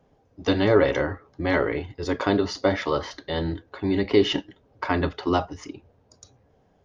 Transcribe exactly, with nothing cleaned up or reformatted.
The narrator, Mary, is a kind of specialist in communication, a kind of telepathy.